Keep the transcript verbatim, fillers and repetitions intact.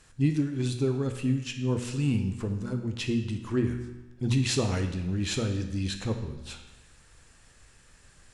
Neither is there refuge nor fleeing from that which he decreeth. And he sighed and recited these couplets.